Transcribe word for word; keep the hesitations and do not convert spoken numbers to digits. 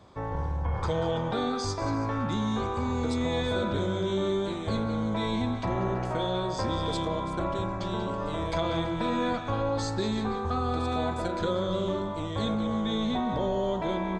Kommt es in die Erde, in den Tod versiegt, kein der aus dem Acker in den Morgen